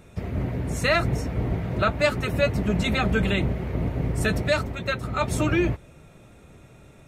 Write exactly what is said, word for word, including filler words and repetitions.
Certes, la perte est faite de divers degrés. Cette perte peut être absolue